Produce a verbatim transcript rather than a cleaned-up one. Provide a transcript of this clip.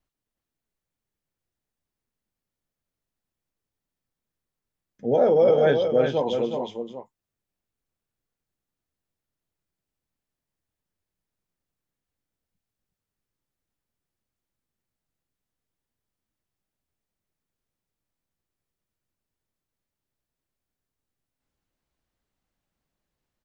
Ouais, ouais, ouais, je vois le genre, je vois le genre, je vois le genre.